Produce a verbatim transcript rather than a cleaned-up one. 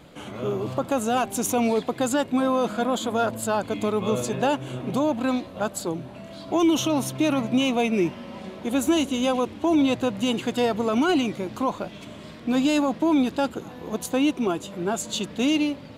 показаться самой, показать моего хорошего отца, который был всегда добрым отцом. Он ушел с первых дней войны. И вы знаете, я вот помню этот день, хотя я была маленькая, кроха, но я его помню так, вот стоит мать, нас четыре